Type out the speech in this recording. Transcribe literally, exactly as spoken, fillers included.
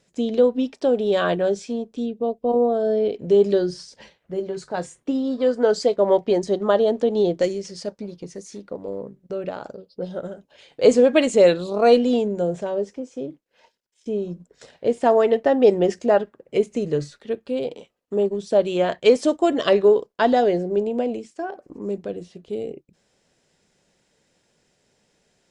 estilo victoriano, así tipo como de, de los de los castillos, no sé, como pienso en María Antonieta y esos apliques así como dorados. Eso me parece re lindo, ¿sabes que sí? Sí, está bueno también mezclar estilos. Creo que me gustaría eso con algo a la vez minimalista. Me parece que